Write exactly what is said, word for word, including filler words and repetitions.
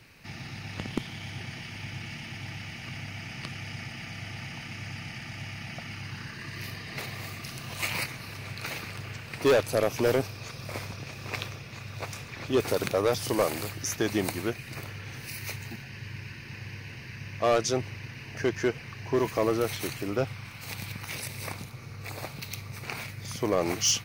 Diğer tarafları yeteri kadar sulandı. İstediğim gibi. Ağacın kökü kuru kalacak şekilde sulanmış.